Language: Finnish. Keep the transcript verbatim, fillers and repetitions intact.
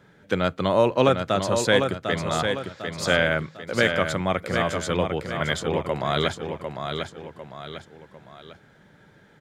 Että no oletetaan, että se on seitsemänkymmentä pinnaa se Veikkauksen markkinaosuus ja loput menisi ulkomaille.